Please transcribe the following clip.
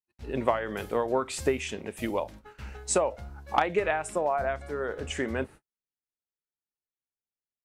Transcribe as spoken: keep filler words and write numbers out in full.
environment or a workstation, if you will. So I get asked a lot after a treatment,